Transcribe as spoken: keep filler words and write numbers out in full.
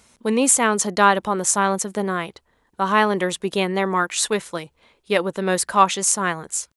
When these sounds had died upon the silence of the night, the Highlanders began their march swiftly, yet with the most cautious silence.